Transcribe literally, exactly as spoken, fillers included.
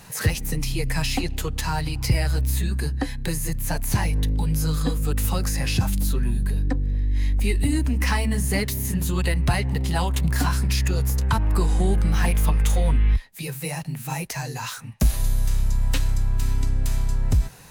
Recht sind hier kaschiert totalitäre Züge. Besitzerzeit, unsere wird Volksherrschaft zur Lüge. Wir üben keine Selbstzensur, denn bald mit lautem Krachen stürzt Abgehobenheit vom Thron. Wir werden weiter lachen.